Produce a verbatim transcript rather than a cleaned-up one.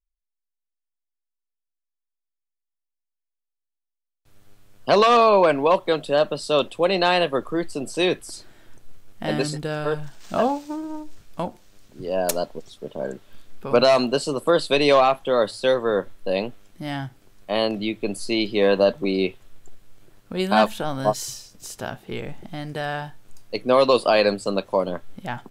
Hello and welcome to episode twenty-nine of Recruits in Suits. And, and this is uh, oh, oh, yeah, that was retarded. But, but um, this is the first video after our server thing. Yeah. And you can see here that we we left all this stuff here, and uh, ignore those items in the corner. Yeah.